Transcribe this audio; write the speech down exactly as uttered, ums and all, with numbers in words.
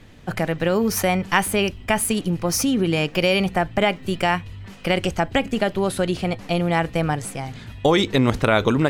los que reproducen, hace casi imposible creer en esta práctica, creer que esta práctica tuvo su origen en un arte marcial. Hoy, en nuestra columna